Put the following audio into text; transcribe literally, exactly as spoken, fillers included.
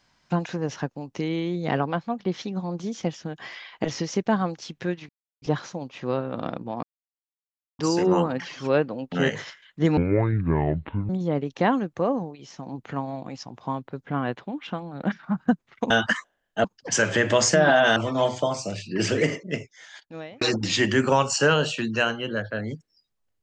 Plein de choses à se raconter. Alors maintenant que les filles grandissent, elles se elles se séparent un petit peu du garçon, tu vois? Heu, bon, C'est dos, vrai. heu, tu vois? Donc heu, Ouais. des mo Moi, il est un peu mis à l'écart, le pauvre, où il s'en plan il s'en prend un peu plein la tronche, hein, bon. Ah, ah, ça me fait penser Ouais. à mon enfance, hein, je suis désolé. Ouais. J'ai j'ai deux grandes sœurs et je suis le dernier de la famille.